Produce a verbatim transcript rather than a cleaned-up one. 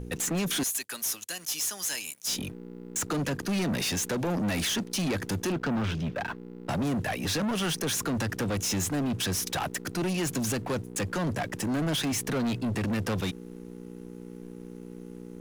Nie wszyscy konsultanci są zajęci. Skontaktujemy się z Tobą najszybciej jak to tylko możliwe. Pamiętaj, że możesz też skontaktować się z nami przez czat, który jest w zakładce Kontakt na naszej stronie internetowej.